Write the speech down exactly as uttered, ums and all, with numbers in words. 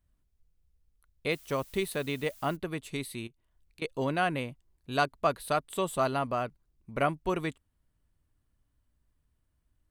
ਇਹ ਚੌਥੀ ਸਦੀ ਦੇ ਅੰਤ ਵਿੱਚ ਹੀ ਸੀ ਕਿ ਉਹਨਾਂ ਨੇ ਲਗਭਗ ਸੱਤ ਸੌ ਸਾਲਾਂ ਬਾਅਦ ਬ੍ਰਹਮਪੁਰ ਵਿੱਚ